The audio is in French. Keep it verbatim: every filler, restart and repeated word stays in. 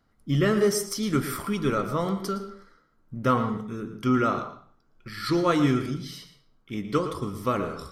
Il investit le fruit de la vente dans de la joaillerie et d'autres valeurs.